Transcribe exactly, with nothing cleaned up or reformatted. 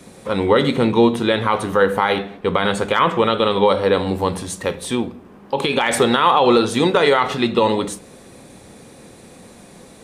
and where you can go to learn how to verify your Binance account. We're not going to go ahead and move on to step two. Okay guys, so now I will assume that you're actually done with